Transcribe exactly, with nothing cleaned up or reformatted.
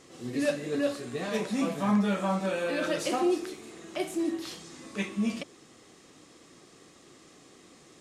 Mais le, le, c'est bien. Technique van de, van de stad. Ethnique. Ethnique. Ethnique.